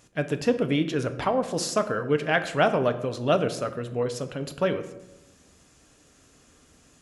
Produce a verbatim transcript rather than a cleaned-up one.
At the tip of each is a powerful sucker which acts rather like those leather suckers boys sometimes play with.